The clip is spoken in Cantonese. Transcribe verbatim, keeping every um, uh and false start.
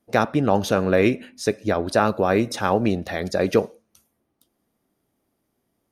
甲邊朗上里食油炸鬼炒麵艇仔粥